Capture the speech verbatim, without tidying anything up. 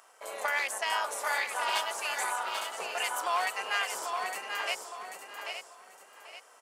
For ourselves, for our communities. But it's more than that. It's more than that. It's